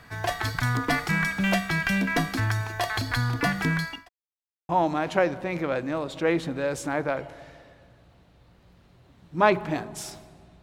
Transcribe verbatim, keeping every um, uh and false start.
Home, I tried to think of an illustration of this, and I thought, Mike Pence.